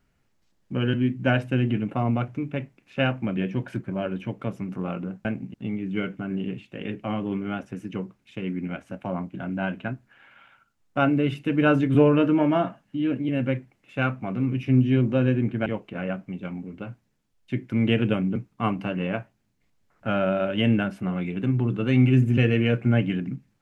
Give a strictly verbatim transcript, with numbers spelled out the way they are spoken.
Böyle bir derslere girdim falan, baktım pek şey yapmadı ya, çok sıkılardı, çok kasıntılardı. Ben İngilizce öğretmenliği işte Anadolu Üniversitesi çok şey bir üniversite falan filan derken ben de işte birazcık zorladım ama y- yine pek şey yapmadım. Üçüncü yılda dedim ki ben yok ya, yapmayacağım burada. Çıktım, geri döndüm Antalya'ya. Ee, yeniden sınava girdim. Burada da İngiliz Dili Edebiyatı'na girdim.